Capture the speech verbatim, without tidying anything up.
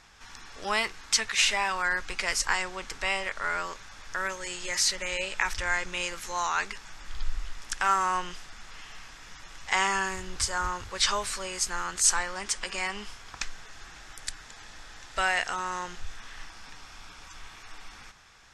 went, took a shower because I went to bed early, early yesterday after I made a vlog. Um, and, um, which hopefully is not on silent again. But, um,